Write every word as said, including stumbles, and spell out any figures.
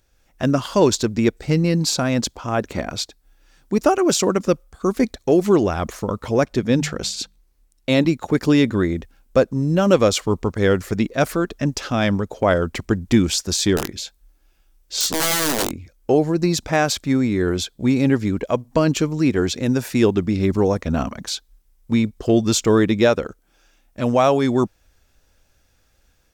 and the host of the Opinion Science podcast. We thought it was sort of the perfect overlap for our collective interests. Andy quickly agreed, but none of us were prepared for the effort and time required to produce the series. Slowly, over these past few years, we interviewed a bunch of leaders in the field of behavioral economics. We pulled the story together, and while we were